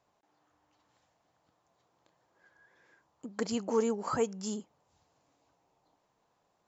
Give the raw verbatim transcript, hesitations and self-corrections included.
григорий уходи